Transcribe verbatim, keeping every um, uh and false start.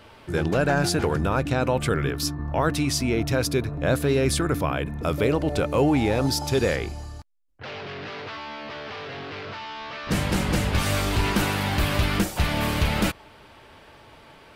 than lead-acid or NiCad alternatives. R T C A tested, F A A certified, available to O E Ms today.